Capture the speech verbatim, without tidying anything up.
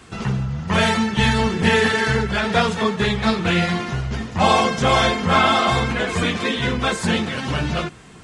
When you hear them bells go ding-a-ling, all join round and sweetly you must sing it when the